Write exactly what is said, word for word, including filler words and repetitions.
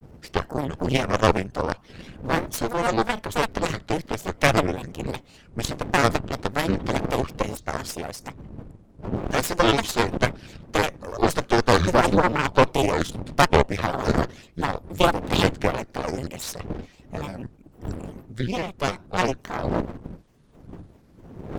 sitä kuin, kuin hieno ravintola, vaan se voi olla vaikka se, että lähdette yhteistä kävelylenkille, missä te päätätte, että väittelette yhteisistä asioista. Tai se voi olla se, että te ostatte jotain hyvää juomaa kotiin ja istutte takopihalla ja vietätte hetkeä yhdessä. Vietä aikaa.